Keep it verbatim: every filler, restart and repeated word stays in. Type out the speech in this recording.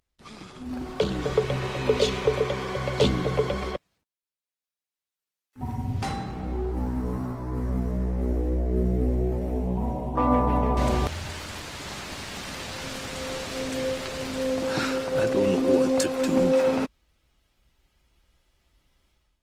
I don't know what to do.